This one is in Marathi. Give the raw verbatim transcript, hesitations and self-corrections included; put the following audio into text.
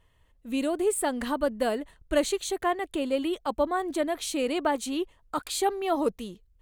विरोधी संघाबद्दल प्रशिक्षकानं केलेली अपमानजनक शेरेबाजी अक्षम्य होती.